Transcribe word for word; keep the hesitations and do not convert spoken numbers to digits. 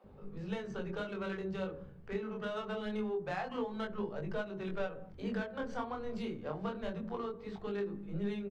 Vigilance అధికారులు వెల్లడించారు. పేలుడు పదార్థాలన్నీ ఓ బ్యాగ్ లో ఉన్నట్లు అధికారులు తెలిపారు. ఈ ఘటనకు సంబంధించి ఎవరిని అదుపులో తీసుకోలేదు. ఇంజనీరింగ్